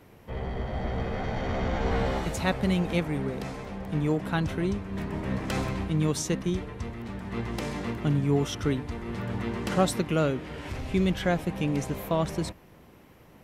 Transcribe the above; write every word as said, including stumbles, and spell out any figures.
It's happening everywhere, in your country, in your city, on your street. Across the globe, human trafficking is the fastest